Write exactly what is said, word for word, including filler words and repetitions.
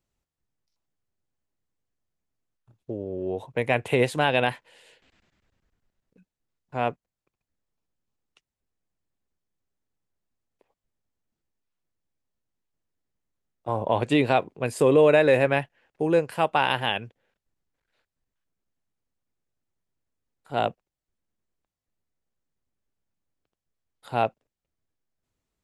โอ้โหเป็นการเทสมากกันนะครับอ๋ออ๋อจริงครับมันโซโล่ได้เลยใช่ไหมพวกเรื่องข้าวปลาอาหารครับครับ